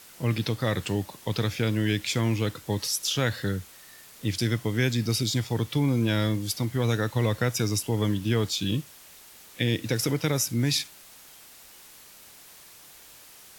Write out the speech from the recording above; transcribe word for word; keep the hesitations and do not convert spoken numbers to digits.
Olgi Tokarczuk o trafianiu jej książek pod strzechy i w tej wypowiedzi dosyć niefortunnie wystąpiła taka kolokacja ze słowem idioci. I, i tak sobie teraz myśl,